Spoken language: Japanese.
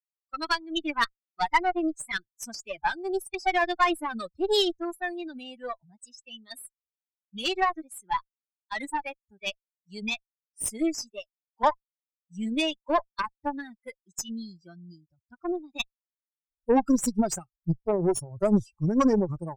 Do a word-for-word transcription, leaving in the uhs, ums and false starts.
この番組では、渡辺美希さん、そして番組スペシャルアドバイザーのテリー伊藤さんへのメールをお待ちしています。メールアドレスは、アルファベットで、夢、数字でご、夢ごアットマーク いちにーよんにードットコム まで。お送りしてきました。日本放送第二期ごねんごねんの方の